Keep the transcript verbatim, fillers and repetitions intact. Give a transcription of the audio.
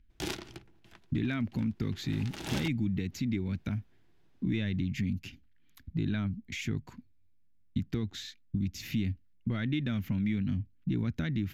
The lamb come talk say, why you go dirty the water where I dey drink? The lamb shock. He talks with fear. But I dey down from you now. The water dey